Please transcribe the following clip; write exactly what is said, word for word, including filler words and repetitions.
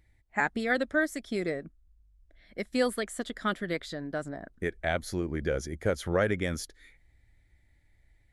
Happy are the persecuted. It feels like such a contradiction, doesn't it? It absolutely does. It cuts right against